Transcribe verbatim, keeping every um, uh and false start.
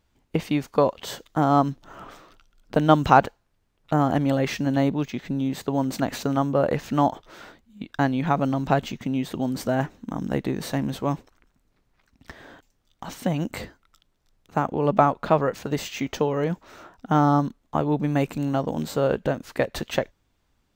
if you've got um, the numpad uh, emulation enabled, you can use the ones next to the number. If not, and you have a numpad, you can use the ones there. Um, they do the same as well. I think that will about cover it for this tutorial. Um, I will be making another one, so don't forget to check